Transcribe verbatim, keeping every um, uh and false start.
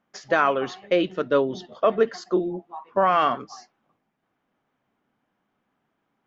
dollars paid for those public school proms.